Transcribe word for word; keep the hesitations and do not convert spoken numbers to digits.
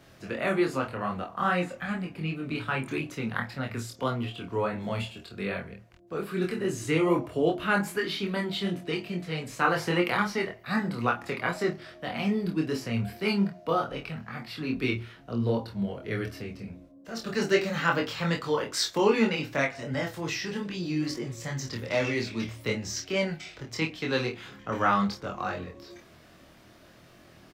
to the areas like around the eyes, and it can even be hydrating, acting like a sponge to draw in moisture to the area. But if we look at the zero pore pads that she mentioned, they contain salicylic acid and lactic acid that end with the same thing, but they can actually be a lot more irritating. That's because they can have a chemical exfoliant effect and therefore shouldn't be used in sensitive areas with thin skin, particularly around the eyelids.